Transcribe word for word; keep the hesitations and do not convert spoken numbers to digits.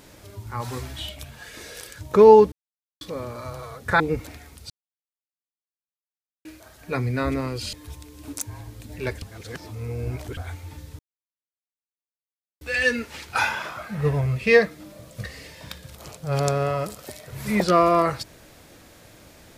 albums. Gold, uh, Laminanas, then go on here. Uh, these are